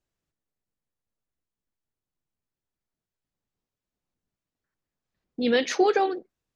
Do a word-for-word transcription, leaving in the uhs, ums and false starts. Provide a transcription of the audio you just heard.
你们初中